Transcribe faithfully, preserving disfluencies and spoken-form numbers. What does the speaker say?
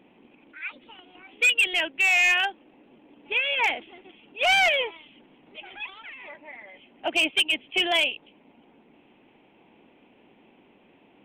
I can. Sing it, little girl. Yes. Yes. Okay, sing It's Too Late.